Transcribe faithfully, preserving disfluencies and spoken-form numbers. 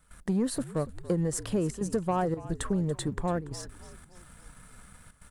The usufruct in this case is divided between the two parties.